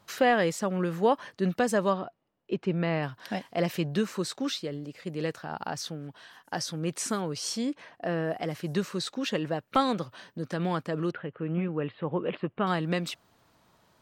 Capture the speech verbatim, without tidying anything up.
faire, et ça on le voit, de ne pas avoir été mère. Ouais. Elle a fait deux fausses couches. Elle écrit des lettres à, à, son, à son médecin aussi. Euh, elle a fait deux fausses couches. Elle va peindre notamment un tableau très connu où elle se, re, elle se peint elle-même.